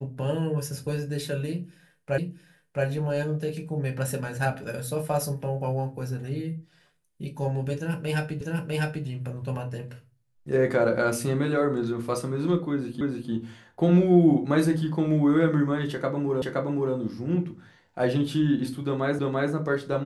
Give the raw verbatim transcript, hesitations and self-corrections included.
o pão, essas coisas, deixa ali para para de manhã não ter que comer, para ser mais rápido. Eu só faço um pão com alguma coisa ali e como bem, tra- bem rapidinho, bem rapidinho, para não tomar tempo. É, cara, assim é melhor mesmo. Eu faço a mesma coisa aqui, coisa aqui. Como, mas aqui, como eu e a minha irmã, a gente acaba morando, a gente acaba morando junto, a gente estuda mais, mais na parte da